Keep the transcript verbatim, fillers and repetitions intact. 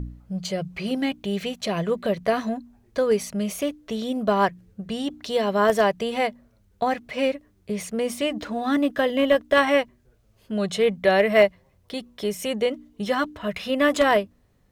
जब भी मैं टीवी चालू करता हूँ तो इसमें से तीन बार बीप की आवाज़ आती है और फिर इसमें से धुआँ निकलने लगता है। मुझे डर है कि किसी दिन यह फट ही न जाए।